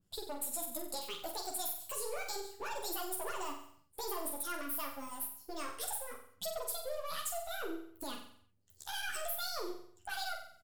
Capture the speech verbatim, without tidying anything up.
people to just do different. If they could just, because you look, and one of the things I used to, one of the things I used to tell myself was, you know, I just want people to treat me the way I treat them. Yeah. And I don't understand why they don't